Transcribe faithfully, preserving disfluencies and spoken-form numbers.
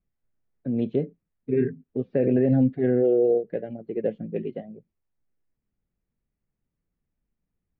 नीचे। फिर उससे अगले दिन हम फिर केदारनाथ जी के दर्शन के लिए जाएंगे।